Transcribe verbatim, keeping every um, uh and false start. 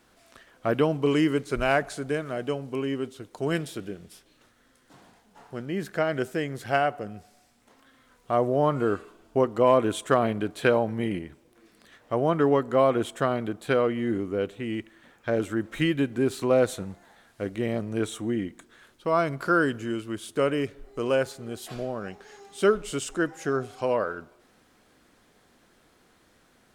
I don't believe it's an accident. I don't believe it's a coincidence. When these kind of things happen, I wonder what God is trying to tell me. I wonder what God is trying to tell you, that He has repeated this lesson again this week. So I encourage you, as we study the lesson this morning, search the Scriptures hard.